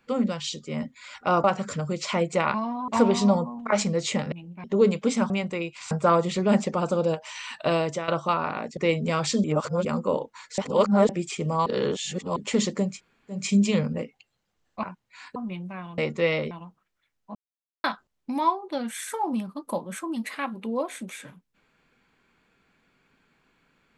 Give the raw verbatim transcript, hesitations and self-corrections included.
动一段时间，呃，它可能会拆家，哦特别是那种哦，大型的犬类。明白。如果你不想面对很糟，就是乱七八糟的，呃，家的话，就对，你要是有很多养狗，我可能比起猫，呃，是确实更更亲近人类。哦，明白了，明对对，白了。猫的寿命和狗的寿命差不多，是不是？